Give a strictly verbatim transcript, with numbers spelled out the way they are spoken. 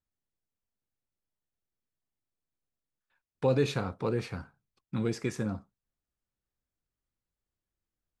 Pode deixar, pode deixar. Não vou esquecer, não.